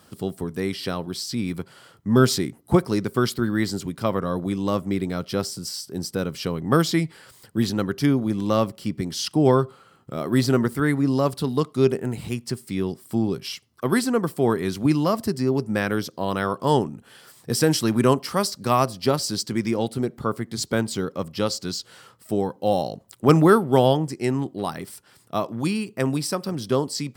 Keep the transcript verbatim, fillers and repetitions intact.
for they shall receive mercy. Quickly, the first three reasons we covered are we love meting out justice instead of showing mercy. Reason number two, we love keeping score. Uh, reason number three, we love to look good and hate to feel foolish. Uh, reason number four is we love to deal with matters on our own. Essentially, we don't trust God's justice to be the ultimate perfect dispenser of justice for all. When we're wronged in life, uh, we and we sometimes don't see